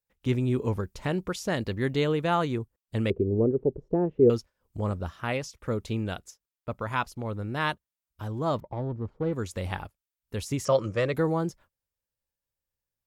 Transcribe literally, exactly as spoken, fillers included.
giving you over ten percent of your daily value and making wonderful pistachios one of the highest protein nuts. But perhaps more than that, I love all of the flavors they have. Their sea salt and vinegar ones